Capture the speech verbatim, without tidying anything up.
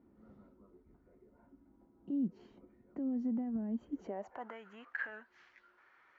Ich тоже давай сейчас подойди к